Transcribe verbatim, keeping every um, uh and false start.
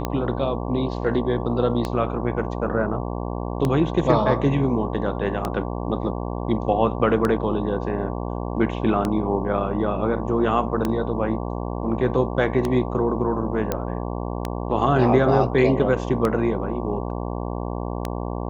एक लड़का अपनी स्टडी पे पंद्रह बीस लाख रुपए खर्च कर रहा है ना, तो भाई उसके फिर हाँ हाँ पैकेज भी मोटे जाते हैं। जहाँ तक मतलब कि बहुत बड़े बड़े कॉलेज ऐसे हैं, बिट्स पिलानी हो गया, या अगर जो यहाँ पढ़ लिया तो भाई उनके तो पैकेज भी करोड़ करोड़ रुपए जा रहे हैं। तो हाँ, क्या इंडिया में अब बात पेइंग कर रहा हूँ। कैपेसिटी बढ़ रही है भाई बहुत।